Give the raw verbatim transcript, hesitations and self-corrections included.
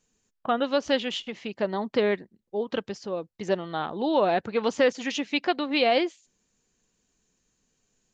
Quando você justifica não ter outra pessoa pisando na Lua, é porque você se justifica do viés